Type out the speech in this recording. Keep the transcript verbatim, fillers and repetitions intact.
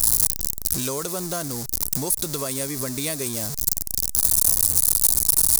ਲੋੜਵੰਦਾਂ ਨੂੰ ਮੁਫਤ ਦਵਾਈਆਂ ਵੀ ਵੰਡੀਆਂ ਗਈਆਂ।